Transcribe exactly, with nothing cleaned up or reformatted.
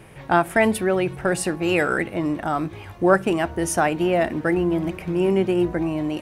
Uh, Friends really persevered in um, working up this idea and bringing in the community, bringing in the